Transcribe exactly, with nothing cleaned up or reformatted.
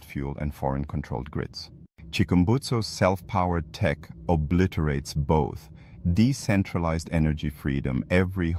fuel and foreign-controlled grids. Chikumbutso's self-powered tech obliterates both. Decentralized energy freedom, every